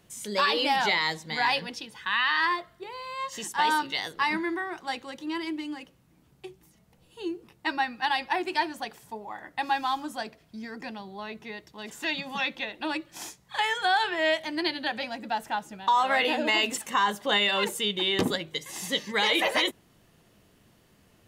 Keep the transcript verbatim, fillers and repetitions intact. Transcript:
Slave Jasmine. Right, when she's hot. Yeah. She's spicy um, Jasmine. I remember like looking at it and being like, it's pink. And my and I, I think I was like four. And my mom was like, you're gonna like it. Like, so you like it. And I'm like, I love it. And then it ended up being like the best costume ever. Already like, Meg's cosplay O C D is like, this isn't right. This isn't